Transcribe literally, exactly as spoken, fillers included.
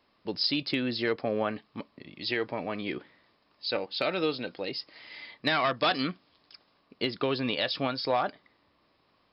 C two zero point one zero point one U. So solder those into place. Now our button is goes in the S one slot.